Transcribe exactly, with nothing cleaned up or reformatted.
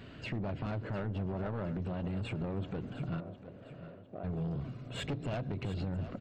three by five cards or whatever, I'd be glad to answer those, but uh, I will skip that because they're